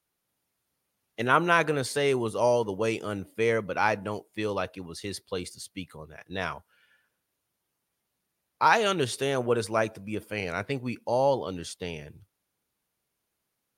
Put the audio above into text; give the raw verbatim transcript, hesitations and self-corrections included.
And I'm not going to say it was all the way unfair, but I don't feel like it was his place to speak on that. Now, I understand what it's like to be a fan. I think we all understand